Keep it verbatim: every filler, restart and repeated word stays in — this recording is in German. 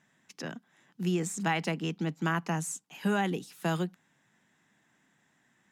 wie es weitergeht mit Marthas hörlich verrückt